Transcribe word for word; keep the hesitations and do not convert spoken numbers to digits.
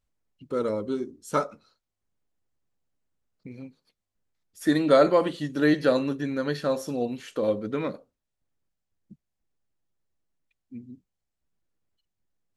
Süper abi. Sen Hı hı. Senin galiba bir Hidra'yı canlı dinleme şansın olmuştu abi, değil mi? Hı hı.